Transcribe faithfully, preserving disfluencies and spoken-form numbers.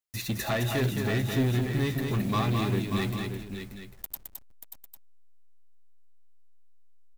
sich die Teiche Belche-Rybnik und Mali-Rybnik.